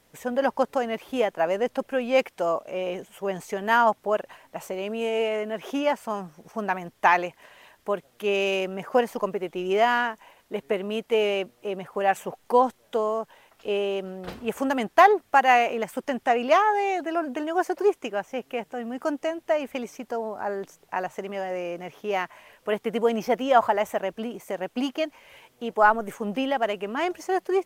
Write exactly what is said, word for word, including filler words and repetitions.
La reducción de los costos de energía a través de estos proyectos eh, subvencionados por la Seremi de Energía son fundamentales porque mejora su competitividad, les permite eh, mejorar sus costos eh, y es fundamental para la sustentabilidad de, de lo, del negocio turístico. Así es que estoy muy contenta y felicito al, a la Seremi de Energía por este tipo de iniciativas. Ojalá se, repli, se repliquen y podamos difundirla para que más empresarios turísticos